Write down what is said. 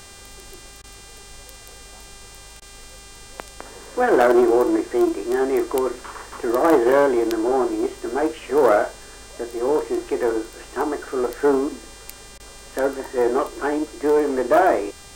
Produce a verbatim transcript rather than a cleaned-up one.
Well, only ordinary feeding, only of course to rise early in the morning is to make sure that the horses get a stomach full of food so that they're not faint during the day.